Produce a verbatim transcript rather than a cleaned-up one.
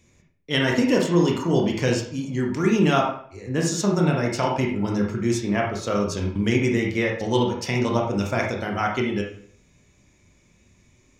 And I think that's really cool because you're bringing up, and this is something that I tell people when they're producing episodes and maybe they get a little bit tangled up in the fact that they're not getting to